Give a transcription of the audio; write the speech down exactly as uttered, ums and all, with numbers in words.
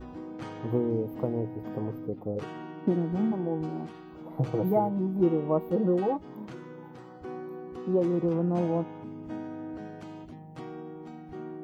Вы склоняетесь к тому, что это... Перемена молния. Я не верю в ваше РЛО. Я верю в НЛО.